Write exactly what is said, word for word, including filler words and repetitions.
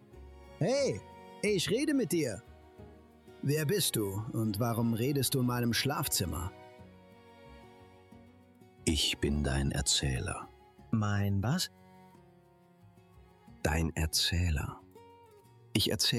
Hey, ich rede mit dir. Wer bist du und warum redest du in meinem Schlafzimmer? Ich bin dein Erzähler. Mein was? Dein Erzähler. Ich erzähle